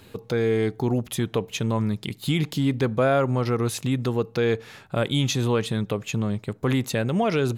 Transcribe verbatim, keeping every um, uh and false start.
корупцію топ-чиновників. Тільки ДБР може розслідувати інші злочини топ-чиновників. Поліція не може,